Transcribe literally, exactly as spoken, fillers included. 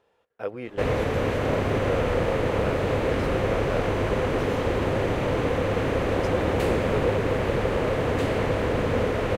Ah oui, là,